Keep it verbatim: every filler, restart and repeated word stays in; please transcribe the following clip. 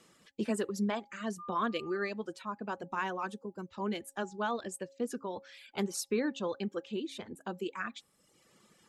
because it was meant as bonding. We were able to talk about the biological components as well as the physical and the spiritual implications of the action.